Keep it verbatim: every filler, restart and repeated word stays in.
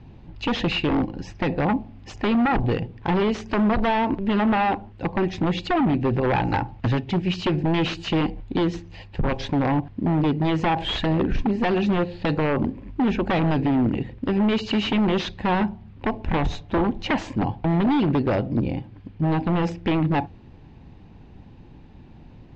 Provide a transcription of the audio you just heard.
cieszę się z tego, z tej mody, ale jest to moda wieloma okolicznościami wywołana. Rzeczywiście w mieście jest tłoczno, nie, nie zawsze, już niezależnie od tego, nie szukajmy winnych. W mieście się mieszka po prostu ciasno, mniej wygodnie, natomiast piękna